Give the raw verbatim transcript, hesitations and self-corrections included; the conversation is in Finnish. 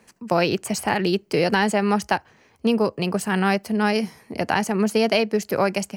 voi itsessään liittyä jotain semmoista, niin kuin, niin kuin sanoit, noi, jotain semmoisia, että ei pysty oikeasti